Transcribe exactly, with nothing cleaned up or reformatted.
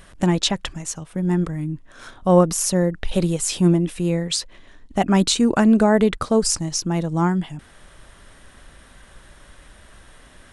Then I checked myself, remembering, oh, absurd, piteous human fears, that my too unguarded closeness might alarm him.